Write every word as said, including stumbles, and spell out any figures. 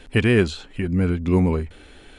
"It is," he admitted gloomily.